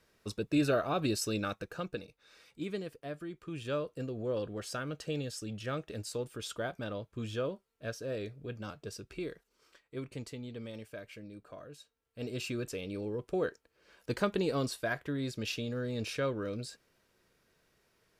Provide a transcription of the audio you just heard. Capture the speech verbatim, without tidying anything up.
but these are obviously not the company. Even if every Peugeot in the world were simultaneously junked and sold for scrap metal, Peugeot S A would not disappear. It would continue to manufacture new cars and issue its annual report. The company owns factories, machinery, and showrooms